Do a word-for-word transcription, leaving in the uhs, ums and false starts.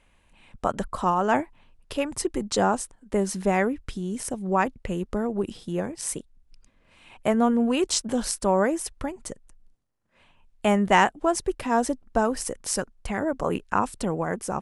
But the color came to be just this very piece of white paper we here see, and on which the story is printed. And that was because it boasted so terribly afterwards of